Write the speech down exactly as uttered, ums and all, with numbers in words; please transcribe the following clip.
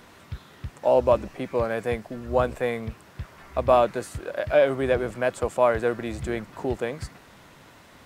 all about the people, and I think one thing about this, everybody that we've met so far is everybody's doing cool things.